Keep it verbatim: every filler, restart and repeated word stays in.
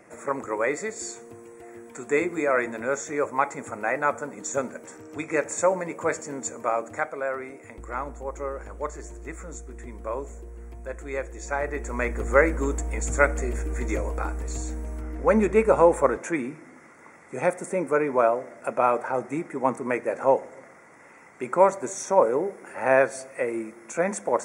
From Croasis. Today we are in the nursery of Martin van Nijnatten in Zundert. We get so many questions about capillary and groundwater and what is the difference between both that we have decided to make a very good instructive video about this. When you dig a hole for a tree, you have to think very well about how deep you want to make that hole. Because the soil has a transport